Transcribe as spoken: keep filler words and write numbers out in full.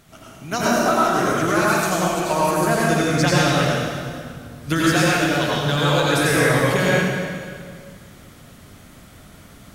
Nothing. Giraffes homes are they're exactly like they're exactly like no, unless they are okay.